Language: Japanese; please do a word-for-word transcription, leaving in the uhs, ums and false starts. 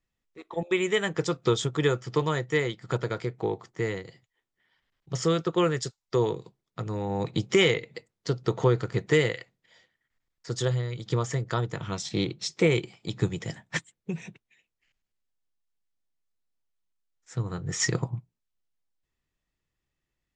で、コンビニでなんかちょっと食料整えて行く方が結構多くて、まあ、そういうところでちょっと、あの、いて、ちょっと声かけて、そちら辺行きませんかみたいな話して行くみたいな。そうなんですよ。